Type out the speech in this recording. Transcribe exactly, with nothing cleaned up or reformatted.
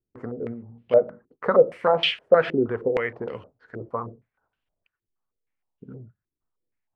and, and, but kind of fresh, fresh in a different way too. It's kind of fun. Yeah.